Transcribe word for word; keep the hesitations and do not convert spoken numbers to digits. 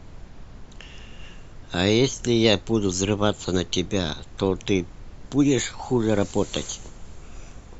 А если я буду взрываться на тебя, то ты будешь хуже работать?